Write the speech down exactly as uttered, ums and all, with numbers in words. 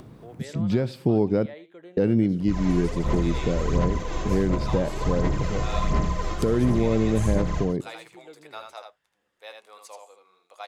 Just for that, I didn't even give you this before we start, right? Here are the stats, right? thirty-one and a half points.